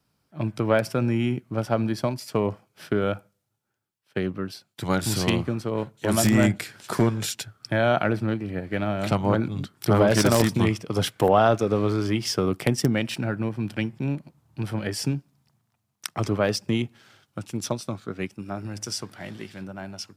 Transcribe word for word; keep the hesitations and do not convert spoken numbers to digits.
Und du weißt dann nie, was haben die sonst so für Fables? Du meinst Musik so, und so. Ja, Musik, manchmal, Kunst. Ja, alles Mögliche, genau. Ja. Klamotten. Du weißt dann oft nicht, oder Sport oder was weiß ich so. Du kennst die Menschen halt nur vom Trinken und vom Essen, aber du weißt nie, was den sonst noch bewegt. Und manchmal ist das so peinlich, wenn dann einer so